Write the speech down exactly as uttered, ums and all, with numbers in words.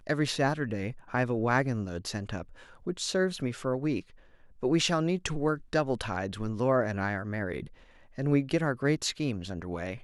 Every Saturday I have a wagon load sent up, which serves me for a week, but we shall need to work double tides when Laura and I are married, and we get our great schemes under way.